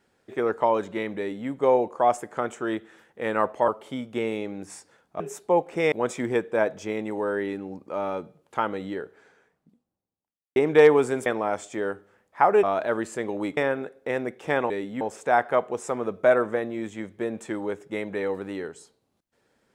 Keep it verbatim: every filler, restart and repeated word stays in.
Particular College Game Day, you go across the country and our marquee games in Spokane. Once you hit that January uh, time of year, Game Day was in Spokane last year. How did uh, every single week and and the Kennel you stack up with some of the better venues you've been to with Game Day over the years?